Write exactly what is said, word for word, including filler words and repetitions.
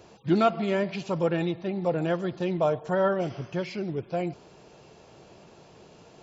Do not be anxious about anything, but in everything by prayer and petition with thanksgiving.